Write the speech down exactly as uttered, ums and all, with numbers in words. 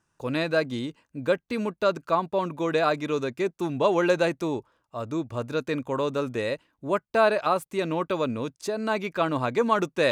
ಕೊನೇದಾಗಿ ಗಟ್ಟಿಮುಟ್ಟಾದ್ compound ಗೋಡೆ ಆಗಿರೋದಕ್ಕೆ ತುಂಬಾ ಒಳ್ಳೇದಾಯ್ತು. ಅದು ಭದ್ರತೆನ್ ಕೊಡೋದಲ್ದೇ ಒಟ್ಟಾರೆ ಆಸ್ತಿಯ ನೋಟವನ್ನು ಚೆನ್ನಾಗಿ ಕಾಣೋ ಹಾಗೆ ಮಾಡುತ್ತೆ.